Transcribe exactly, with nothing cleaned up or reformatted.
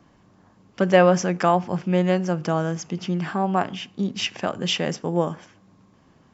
but there was a gulf of millions of dollars between how much each felt the shares were worth